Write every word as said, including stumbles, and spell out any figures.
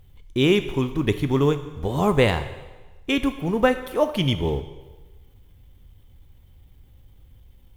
এই ফুলটো দেখিবলৈ বৰ বেয়া। এইটো কোনোবাই কিয় কিনিব?